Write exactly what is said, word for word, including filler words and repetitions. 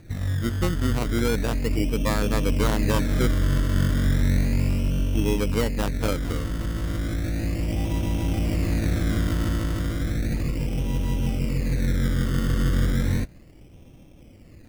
You think you have learned ethically to buy another brown dumpster? You will regret that purchase.